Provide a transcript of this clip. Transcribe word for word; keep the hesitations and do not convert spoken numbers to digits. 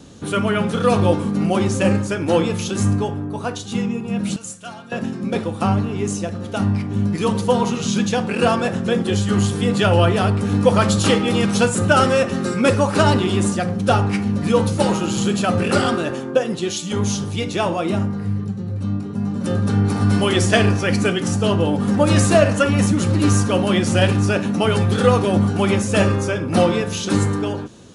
Moją drogą, moje serce, moje wszystko, kochać Ciebie nie przestanę. Me kochanie jest jak ptak, gdy otworzysz życia bramę, będziesz już wiedziała jak. Kochać Ciebie nie przestanę. Me kochanie jest jak ptak, gdy otworzysz życia bramę, będziesz już wiedziała jak. Moje serce chce być z Tobą, moje serce jest już blisko, moje serce, moją drogą, moje serce, moje wszystko.